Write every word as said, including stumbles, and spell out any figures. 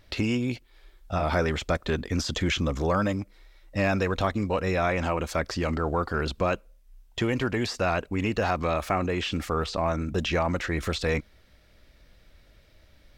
T, a highly respected institution of learning. And they were talking about A I and how it affects younger workers. But to introduce that, we need to have a foundation first on the geometry for staying